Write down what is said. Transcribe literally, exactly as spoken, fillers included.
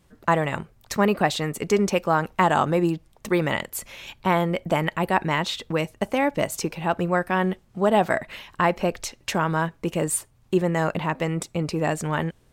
I don't know, twenty questions. It didn't take long at all, maybe three minutes. And then I got matched with a therapist who could help me work on whatever. I picked trauma because even though it happened in two thousand one,